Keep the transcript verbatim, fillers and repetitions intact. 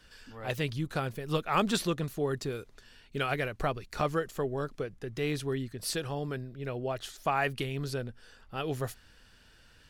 Right. I think UConn fans, look, I'm just looking forward to, you know, I got to probably cover it for work, but the days where you can sit home and, you know, watch five games and uh, over